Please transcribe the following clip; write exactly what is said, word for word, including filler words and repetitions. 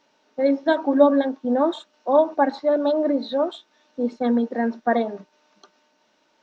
És de color blanquinós o parcialment grisós i semitransparent.